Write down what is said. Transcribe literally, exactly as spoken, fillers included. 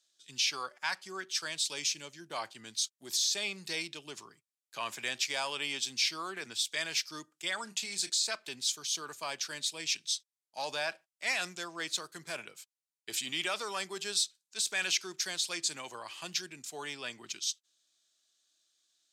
ensure accurate translation of your documents with same-day delivery. Confidentiality is ensured, and the Spanish group guarantees acceptance for certified translations. All that, and their rates are competitive. If you need other languages, the Spanish group translates in over one hundred forty languages.